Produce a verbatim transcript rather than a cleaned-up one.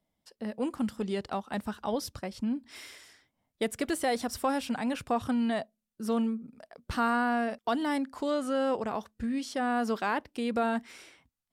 äh, unkontrolliert auch einfach ausbrechen. Jetzt gibt es ja, ich habe es vorher schon angesprochen, so ein paar Online-Kurse oder auch Bücher, so Ratgeber,